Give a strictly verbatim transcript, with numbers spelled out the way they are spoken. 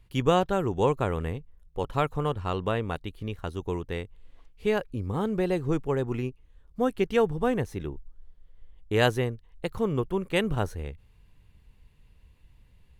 কিবা এটা ৰুবৰ কাৰণে পথাৰখনত হাল বাই মাটিখিনি সাজু কৰোঁতে সেয়া ইমান বেলেগ হৈ পৰে বুলি মই কেতিয়াও ভবাই নাছিলো! এয়া যেন এখন নতুন কেনভাছহে!